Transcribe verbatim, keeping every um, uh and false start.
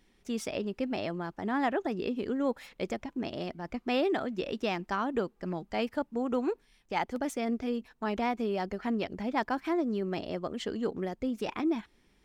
chia sẻ những cái mẹo mà phải nói là rất là dễ hiểu luôn, để cho các mẹ và các bé nữa dễ dàng có được một cái khớp bú đúng. Dạ thưa bác sĩ Anh Thi, ngoài ra thì Kiều Khanh nhận thấy là có khá là nhiều mẹ vẫn sử dụng là ti giả nè,